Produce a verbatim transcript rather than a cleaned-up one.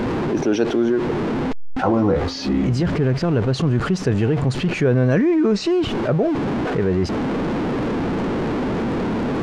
Et je le jette aux yeux, quoi. Ah ouais, ouais, c'est... Et dire que l'acteur de la Passion du Christ a viré Conspicuanon à lui, lui aussi. Ah bon? Eh ben, des...